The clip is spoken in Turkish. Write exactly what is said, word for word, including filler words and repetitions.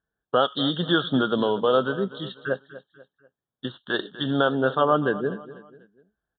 Ben iyi gidiyorsun dedim ama bana dedin ki işte işte bilmem ne falan dedin.